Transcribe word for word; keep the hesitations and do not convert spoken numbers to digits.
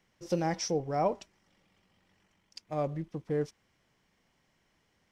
an actual route. Uh, be prepared.